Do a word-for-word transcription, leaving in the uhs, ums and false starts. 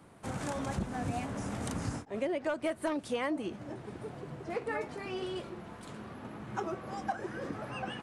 don't know much about accents. I'm gonna go get some candy. Trick or treat!